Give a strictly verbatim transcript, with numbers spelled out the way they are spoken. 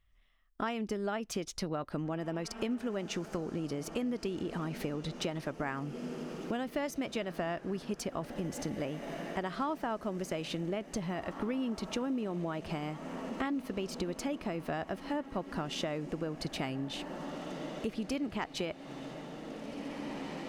I am delighted to welcome one of the most influential thought leaders in the D E I field, Jennifer Brown. When I first met Jennifer, we hit it off instantly, and a half-hour conversation led to her agreeing to join me on Why Care and for me to do a takeover of her podcast show, The Will to Change. If you didn't catch it,